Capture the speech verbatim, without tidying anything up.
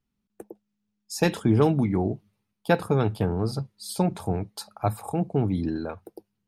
sept rue Jean Bouillot, quatre-vingt-quinze, cent trente à Franconville